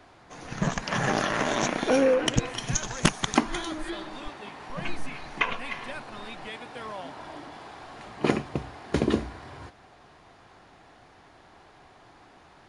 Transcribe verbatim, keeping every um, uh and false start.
Mm. Absolutely crazy. They definitely gave it their all.